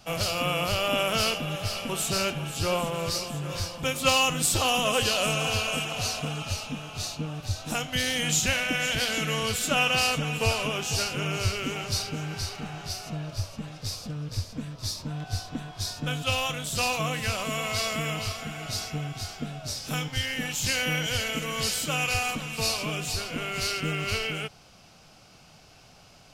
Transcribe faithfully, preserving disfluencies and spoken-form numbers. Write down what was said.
حسین جان بذار سایه همیشه رو سرم باشه بذار سایه همیشه رو سرم باشه